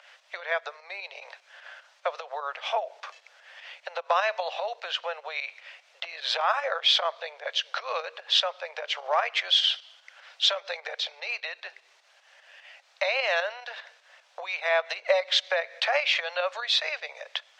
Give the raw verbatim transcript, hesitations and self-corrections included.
you would have the meaning of the word hope. In the Bible, hope is when we desire something that's good, something that's righteous, something that's needed, and we have the expectation of receiving it.